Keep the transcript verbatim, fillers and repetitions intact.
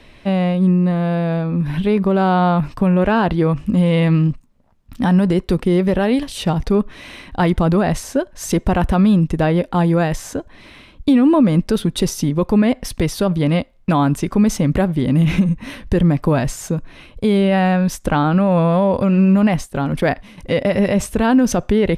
in eh, regola con l'orario e hanno detto che verrà rilasciato iPadOS separatamente da iOS in un momento successivo, come spesso avviene, no anzi come sempre avviene per macOS. E è strano, non è strano, cioè è, è strano sapere